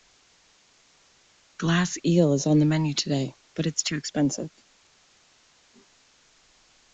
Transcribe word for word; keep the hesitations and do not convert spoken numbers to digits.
Glass eel is on the menu today, but it's too expensive.